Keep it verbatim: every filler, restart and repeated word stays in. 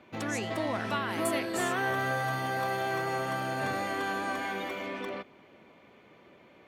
three, four, five, six.